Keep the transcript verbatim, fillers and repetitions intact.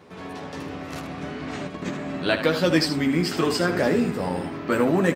La caja de suministros ha caído, pero un